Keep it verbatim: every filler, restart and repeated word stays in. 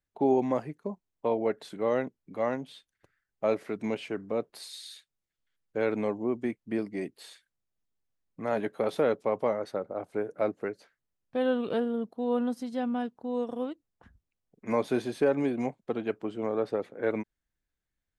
Cubo Mágico, Howard Garn, Garns, Alfred Musher Butts, Erno Rubik, Bill Gates. No, yo qué vas a ver, papá, Alfred, Alfred. Pero el, el cubo no se llama el cubo Rubik. No sé si sea el mismo, pero ya puse uno al azar. Erno.